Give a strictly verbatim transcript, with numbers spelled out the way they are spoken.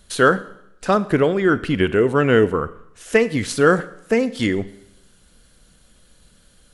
Sir? Tom could only repeat it over and over. Thank you, sir. Thank you.